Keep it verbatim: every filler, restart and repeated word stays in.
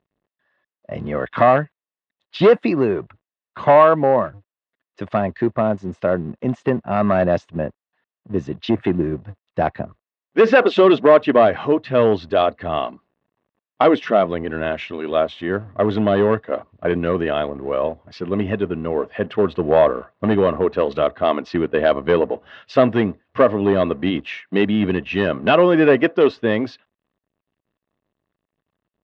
and your car. Jiffy Lube, car more. To find coupons and start an instant online estimate, visit jiffy lube dot com. This episode is brought to you by Hotels dot com. I was traveling internationally last year. I was in Mallorca. I didn't know the island well. I said, let me head to the north, head towards the water. Let me go on Hotels dot com and see what they have available. Something preferably on the beach, maybe even a gym. Not only did I get those things,